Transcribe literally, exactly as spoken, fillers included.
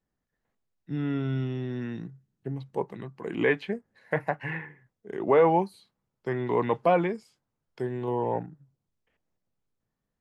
Mm, ¿qué más puedo tener por ahí? Leche, eh, huevos, tengo nopales, tengo